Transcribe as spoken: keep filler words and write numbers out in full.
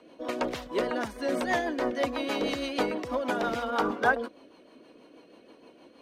یه لحظه زندگی کنم.